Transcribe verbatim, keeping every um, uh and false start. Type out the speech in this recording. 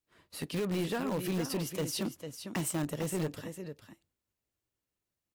ce qui l'obligea, au fil des sollicitations, à s'y intéresser de près.